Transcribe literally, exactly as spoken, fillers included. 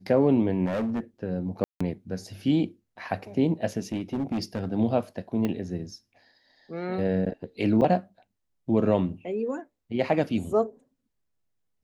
بتتكون من عدة مكونات، بس في حاجتين أساسيتين بيستخدموها في تكوين الإزاز، امم آه، الورق والرمل. ايوه هي حاجة فيهم. بالظبط.